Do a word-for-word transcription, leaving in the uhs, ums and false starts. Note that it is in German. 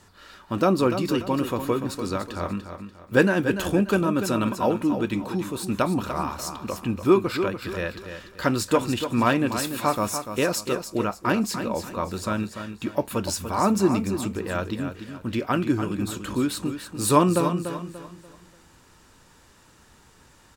Und dann soll Dietrich Bonhoeffer Folgendes gesagt haben: Wenn ein Betrunkener mit seinem Auto über den Kurfürstendamm rast und auf den Bürgersteig gerät, kann es doch nicht meine des Pfarrers erste oder einzige Aufgabe sein, die Opfer des Wahnsinnigen zu beerdigen und die Angehörigen zu trösten, sondern